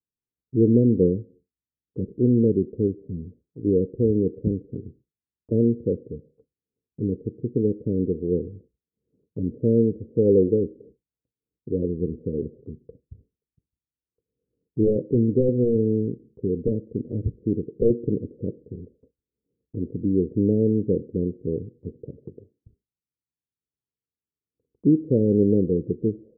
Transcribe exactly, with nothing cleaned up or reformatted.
Remember that in meditation we are paying attention on purpose in a particular kind of way and trying to fall awake rather than fall asleep. We are endeavoring to adopt an attitude of open acceptance and to be as non-judgmental as possible. Do try and remember that this